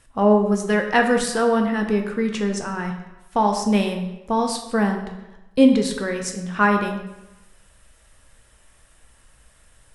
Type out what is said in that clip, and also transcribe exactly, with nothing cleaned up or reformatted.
Oh, was there ever so unhappy a creature as I? False name, false friend, in disgrace, in hiding.